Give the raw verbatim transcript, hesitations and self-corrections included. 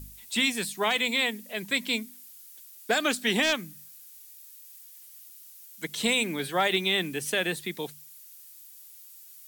Jesus riding in and thinking, that must be him. The king was riding in to set his people free.